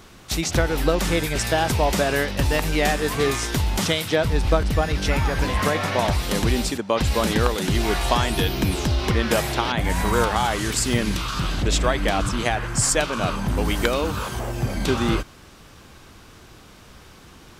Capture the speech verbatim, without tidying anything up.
He started locating his fastball better, and then he added his changeup, his Bugs Bunny changeup, and his breaking ball. Yeah, we didn't see the Bugs Bunny early. He would find it and would end up tying a career high. You're seeing the strikeouts. He had seven of them. But we go to the